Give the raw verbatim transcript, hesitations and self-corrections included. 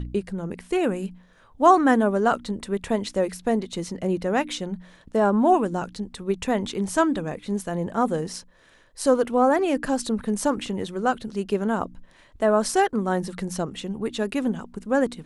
economic theory, while men are reluctant to retrench their expenditures in any direction, they are more reluctant to retrench in some directions than in others, so that while any accustomed consumption is reluctantly given up, there are certain lines of consumption which are given up with relative